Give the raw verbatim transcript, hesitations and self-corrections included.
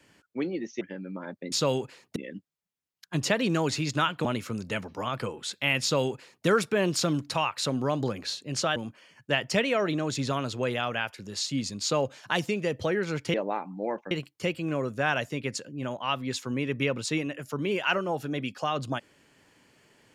We need to see him, in my opinion. So, and Teddy knows he's not going money from the Denver Broncos. And so there's been some talk, some rumblings inside him that Teddy already knows he's on his way out after this season. So I think that players are taking a lot more from taking note of that. I think it's, you know, obvious for me to be able to see. And for me, I don't know if it maybe clouds my